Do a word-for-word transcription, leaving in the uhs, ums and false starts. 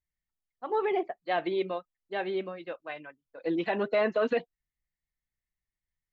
Vamos a ver esta. Ya vimos, ya vimos. Y yo, bueno, listo. Elijan ustedes entonces.